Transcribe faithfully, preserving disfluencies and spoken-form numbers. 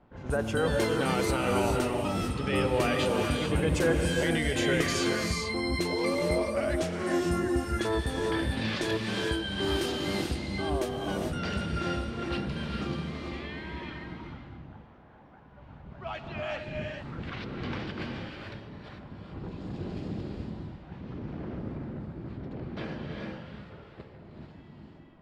Is that true? No, it's not at all. Debatable, actually. You can do good tricks? I can do good tricks.